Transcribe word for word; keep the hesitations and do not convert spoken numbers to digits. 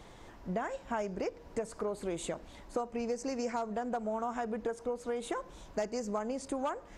dihybrid test cross ratio. So previously we have done the monohybrid test cross ratio, that is one is to one.